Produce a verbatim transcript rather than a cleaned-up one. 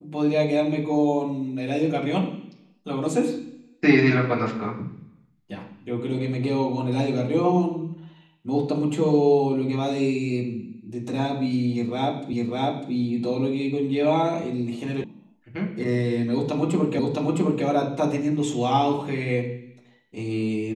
podría quedarme con Eladio Carrión. ¿Lo conoces? Sí, sí, lo conozco. Ya, yo creo que me quedo con Eladio Carrión. Me gusta mucho lo que va de, de trap y rap y rap y todo lo que conlleva el género. Ujú. Eh, me gusta mucho porque me gusta mucho porque ahora está teniendo su auge.